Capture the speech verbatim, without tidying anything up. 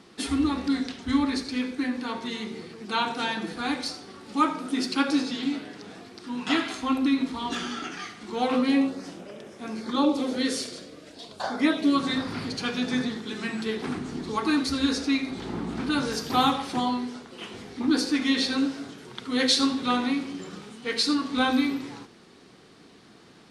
should not be pure statement of the data and facts, but the strategy to get funding from government and philanthropists to get those strategies implemented. So what I am suggesting, let us start from investigation to action planning, action planning